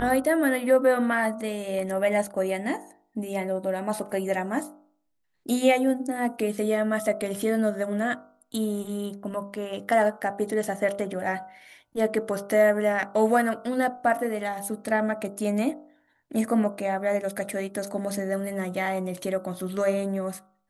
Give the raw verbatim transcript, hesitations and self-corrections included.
Ahorita, bueno, yo veo más de novelas coreanas, de los doramas o K-dramas. Y hay una que se llama Hasta que el cielo nos dé una y como que cada capítulo es hacerte llorar, ya que pues te habla, o bueno, una parte de la subtrama que tiene es como que habla de los cachorritos, cómo se reúnen allá en el cielo con sus dueños.